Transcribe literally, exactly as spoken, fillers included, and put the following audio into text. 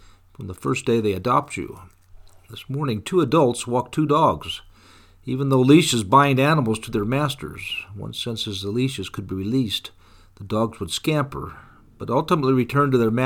from the first day they adopt you. This morning, two adults walk two dogs. Even though leashes bind animals to their masters, one senses the leashes could be released, the dogs would scamper, but ultimately return to their